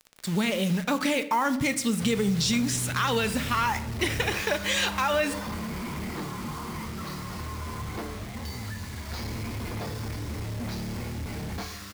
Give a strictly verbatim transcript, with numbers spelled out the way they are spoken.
Sweating. Okay, armpits was giving juice. I was hot. I was...